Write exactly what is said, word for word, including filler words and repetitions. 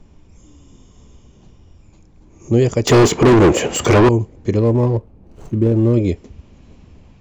ну я хотел спрыгнуть с крылом, переломал себе ноги.